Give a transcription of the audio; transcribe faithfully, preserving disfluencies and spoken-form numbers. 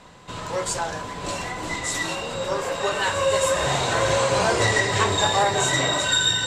Works out every day. Perfect. Well, not this way. Have to harvest it.